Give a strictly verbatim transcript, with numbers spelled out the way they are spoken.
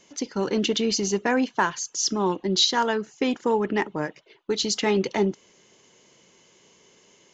The article introduces a very fast, small and shallow feed-forward network which is trained end